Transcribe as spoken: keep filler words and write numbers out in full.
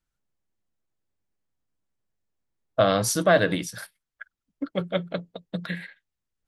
呃，失败的例子。